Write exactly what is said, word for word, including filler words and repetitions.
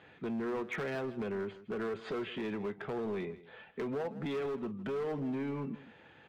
the neurotransmitters that are associated with choline. It won't be able to build new